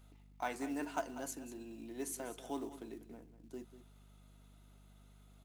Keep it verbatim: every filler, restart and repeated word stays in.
عايزين نلحق الناس اللي اللي لسه هيدخلوا في الإدمان.